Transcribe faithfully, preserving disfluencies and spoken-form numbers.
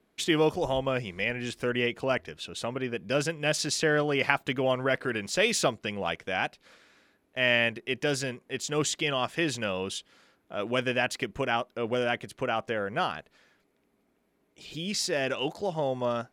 University of Oklahoma. He manages thirty-eight collectives. So somebody that doesn't necessarily have to go on record and say something like that. And it doesn't, it's no skin off his nose, uh, whether that's get put out, uh, whether that gets put out there or not. He said Oklahoma